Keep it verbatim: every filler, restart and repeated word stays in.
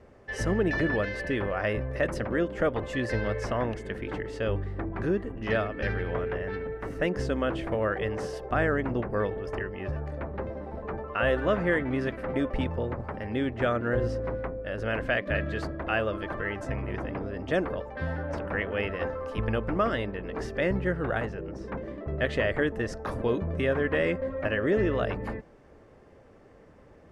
So many good ones, too. I had some real trouble choosing what songs to feature, so good job, everyone, and thanks so much for inspiring the world with your music. I love hearing music from new people and new genres. As a matter of fact, I just, I love experiencing new things in general. It's a great way to keep an open mind and expand your horizons. Actually, I heard this quote the other day that I really like.